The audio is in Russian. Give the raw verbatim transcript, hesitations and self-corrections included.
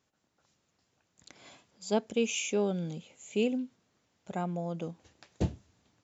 запрещенный фильм про моду